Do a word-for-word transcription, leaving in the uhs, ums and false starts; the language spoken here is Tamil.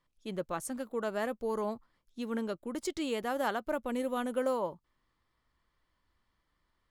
இந்த பசங்க கூட வேற போறோம், இவனுங்க குடிச்சிட்டு ஏதாவது அலப்பற பண்ணிருவானுகளோ?